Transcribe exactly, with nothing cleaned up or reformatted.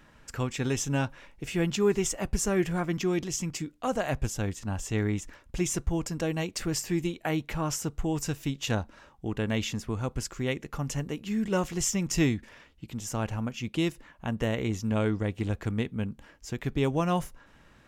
Culture listener, if you enjoy this episode or have enjoyed listening to other episodes in our series, please support and donate to us through the Acast supporter feature. All donations will help us create the content that you love listening to. You can decide how much you give and there is no regular commitment, so it could be a one-off,